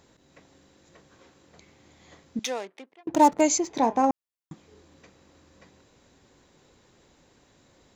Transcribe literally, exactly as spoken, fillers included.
джой ты прям краткая сестра таланта